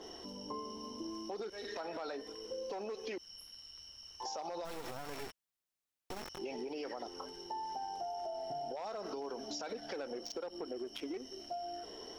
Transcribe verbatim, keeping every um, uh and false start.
புதுகை பண்பலை தொண்ணூத்தி சமுதாய வானொலி என் இனிய வணக்கம். வாரந்தோறும் சனிக்கிழமை சிறப்பு நிகழ்ச்சியில்